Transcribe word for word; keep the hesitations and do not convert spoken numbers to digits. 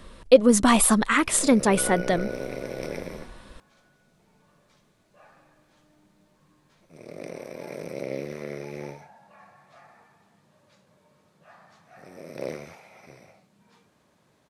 It was by some accident I said them.